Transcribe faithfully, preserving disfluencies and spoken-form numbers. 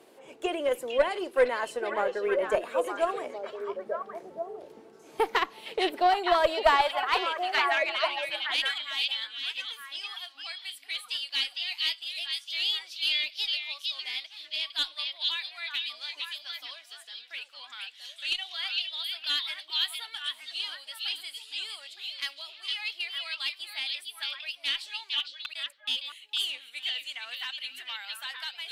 getting us ready for National Margarita Day. How's it going? It's going well, you guys, and I think you guys are going to have some fun. Look at this view of Corpus Christi, you guys. They're at the Exchange here in the Coastal Bend. They have got local artwork. I mean, look, this is the solar system. Pretty cool, huh? But you know what? They've also got an awesome view. This place is huge, and what we are here for, like you said, is to celebrate National Margarita Day Eve, because, you know, it's happening tomorrow. So I've got my